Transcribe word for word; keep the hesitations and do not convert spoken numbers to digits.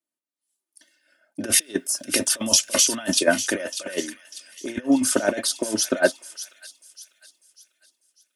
De fet, aquest famós personatge, creat per ell, era un frare exclaustrat.